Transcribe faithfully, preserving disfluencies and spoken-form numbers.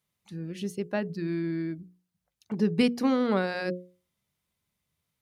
de je sais pas, de, de béton... Euh,